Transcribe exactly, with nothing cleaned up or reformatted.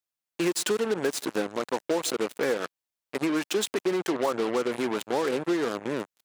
He had stood in the midst of them like a horse at a fair, and he was just beginning to wonder whether he was more angry or amused,